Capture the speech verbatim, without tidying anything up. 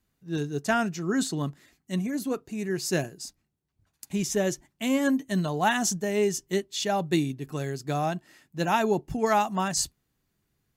the, the town of Jerusalem. And here's what Peter says. He says, and in the last days it shall be, declares God, that I will pour out my spirit